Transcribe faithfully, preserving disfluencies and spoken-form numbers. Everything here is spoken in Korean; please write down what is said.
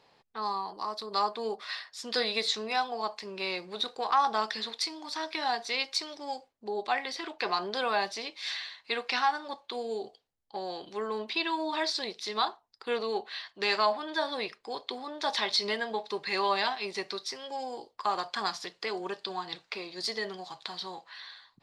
아 맞아. 나도 진짜 이게 중요한 것 같은 게 무조건 '아 나 계속 친구 사귀어야지. 친구 뭐 빨리 새롭게 만들어야지.' 이렇게 하는 것도 어 물론 필요할 수 있지만 그래도 내가 혼자서 있고 또 혼자 잘 지내는 법도 배워야 이제 또 친구가 나타났을 때 오랫동안 이렇게 유지되는 것 같아서